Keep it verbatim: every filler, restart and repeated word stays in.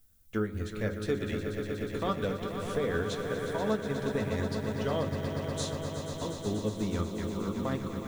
During his captivity, the conduct of affairs had fallen into the hands of John, uncle of the young Emperor Michael.